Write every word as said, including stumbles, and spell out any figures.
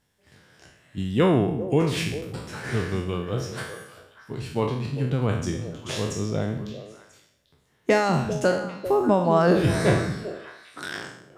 Jo, und was? Ich wollte dich nicht unter Wein sehen, wolltest du sagen? Ja, dann wollen wir mal.